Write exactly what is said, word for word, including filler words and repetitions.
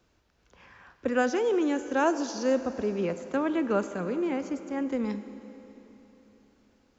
Приложения меня сразу же поприветствовали голосовыми ассистентами.